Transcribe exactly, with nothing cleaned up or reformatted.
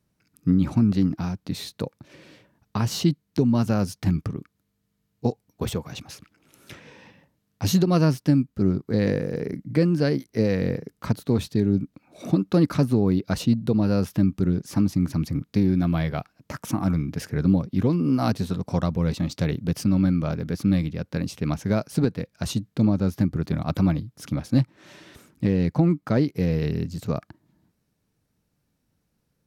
日本人アーティストアシッドマザーズテンプルをご紹介します。アシッドマザーズテンプル、えー、現在、えー、活動している本当に数多いアシッドマザーズテンプルサムシングサムシングという名前がたくさんあるんですけれども、いろんなアーティストとコラボレーションしたり別のメンバーで別名義でやったりしてますが、全てアシッドマザーズテンプルというのは頭につきますね。えー、今回、えー、実は